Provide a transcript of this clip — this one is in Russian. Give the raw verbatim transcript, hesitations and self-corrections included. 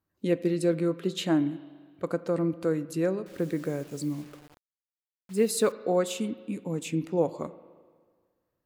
Я передергиваю плечами, по которым то и дело пробегает озноб. Здесь все очень и очень плохо.